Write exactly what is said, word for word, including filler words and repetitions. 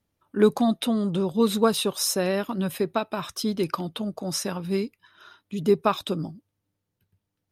Le canton de Rozoy-sur-Serre ne fait pas partie des cantons conservés du département.